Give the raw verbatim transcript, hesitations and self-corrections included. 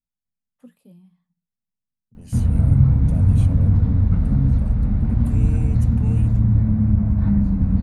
Por quê? Deixa eu anotar, deixa eu anotar. Porque, tipo,